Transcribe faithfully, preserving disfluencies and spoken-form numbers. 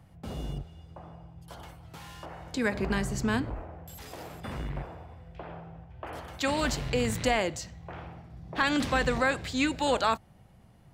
Do you recognize this man? George is dead. Hanged by the rope you bought after